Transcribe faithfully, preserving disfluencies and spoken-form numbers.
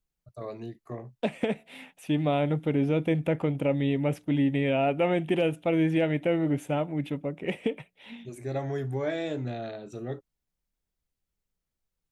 Tónico. Sí, mano, pero eso atenta contra mi masculinidad. No mentiras, parce, sí, a mí también me gustaba mucho, ¿para qué? Es que era muy buena, solo